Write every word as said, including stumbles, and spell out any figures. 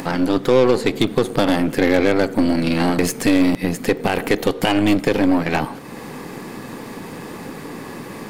Mandó todos los equipos para entregarle a la comunidad este, este parque totalmente remodelado.